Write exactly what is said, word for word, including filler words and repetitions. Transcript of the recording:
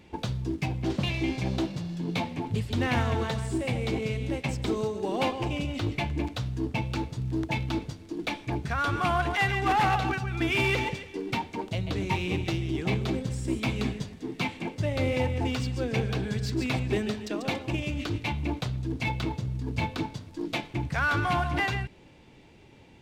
If now I say let's go walking, come on and walk with me, and baby you will see that these words we've been talking, come on and